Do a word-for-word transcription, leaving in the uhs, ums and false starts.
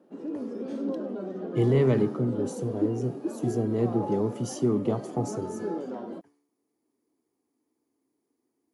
Élève à l'école de Sorèze, Suzannet devient officier aux gardes françaises.